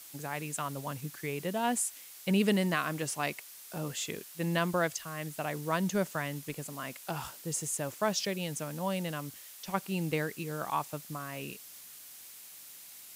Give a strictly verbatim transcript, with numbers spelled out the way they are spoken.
anxiety is on the one who created us. And even in that, I'm just like, oh shoot, the number of times that I run to a friend because I'm like, oh, this is so frustrating and so annoying. And I'm talking their ear off of my